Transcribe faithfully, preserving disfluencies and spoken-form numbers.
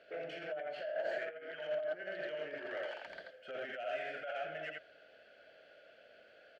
Don't you like chess? You don't like women, you don't need directions. So if you got to use the bathroom in your